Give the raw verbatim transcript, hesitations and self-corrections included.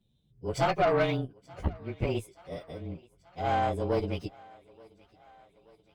We'll talk about running your pace uh, and, uh, as a way to make it